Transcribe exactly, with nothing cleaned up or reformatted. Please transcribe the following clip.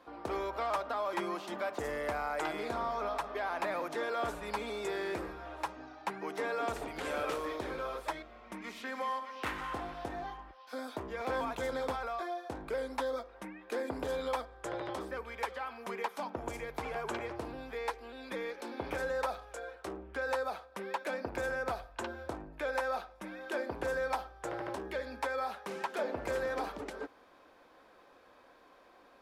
Look out, you she got ya. I hold up, yeah, now jealousy me, yeah. Oh, jealousy me, hello. You shimo. Yeah, I can't live alone. Can't give up, can't give up. Say we the jam, we the fuck, we the tear, we the mm-de, mm-de, mm-de. Keleba, keleba, can't keleba, keleba, can't keleba, can't keleba, can't keleba.